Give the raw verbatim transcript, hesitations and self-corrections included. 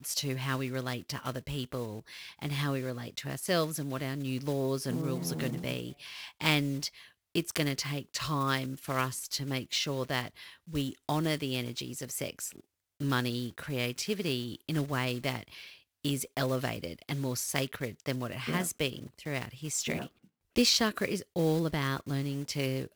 to how we relate to other people and how we relate to ourselves and what our new laws and mm. rules are going to be. And it's going to take time for us to make sure that we honour the energies of sex, money, creativity in a way that is elevated and more sacred than what it has yeah. been throughout history. Yeah. This chakra is all about learning to